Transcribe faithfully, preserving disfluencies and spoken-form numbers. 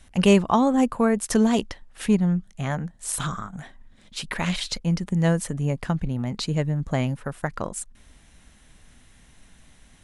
and gave all thy chords to light, freedom, and song. She crashed into the notes of the accompaniment she had been playing for Freckles.